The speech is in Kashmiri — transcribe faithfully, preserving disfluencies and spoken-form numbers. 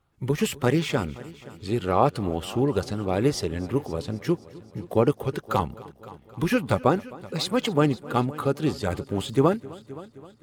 بہٕ چھس پریشان ز راتھ موصول گژھن والہِ سلنڈرُک وزن چھ گۄڑٕ کھۄتہٕ کم۔ بہٕ چھس دپان أسۍ ما چھ وۄنۍ کم خٲطرٕ زیادٕ پونسہٕ دوان۔